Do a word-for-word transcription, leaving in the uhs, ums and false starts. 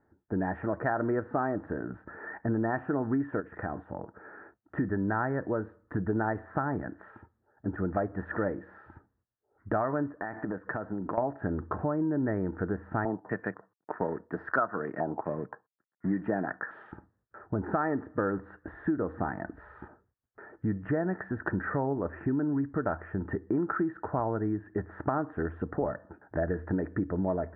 the National Academy of Sciences, and the National Research Council. To deny it was to deny science and to invite disgrace. Darwin's activist cousin Galton coined the name for this scientific, quote, discovery, end quote, eugenics. When science births pseudoscience. Eugenics is control of human reproduction to increase qualities its sponsors support. That is, to make people more like